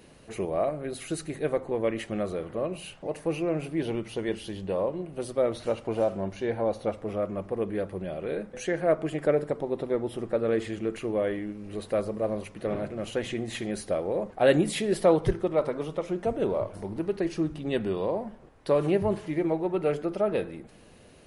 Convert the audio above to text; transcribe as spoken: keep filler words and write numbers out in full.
czuła, więc wszystkich ewakuowaliśmy na zewnątrz. Otworzyłem drzwi, żeby przewietrzyć dom, wezwałem straż pożarną, przyjechała straż pożarna, porobiła pomiary. Przyjechała później karetka pogotowia, bo córka dalej się źle czuła i została zabrana do szpitala. Na szczęście nic się nie stało, ale nic się nie stało tylko dlatego, że ta czujka była, bo gdyby tej czujki nie było, to niewątpliwie mogłoby dojść do tragedii.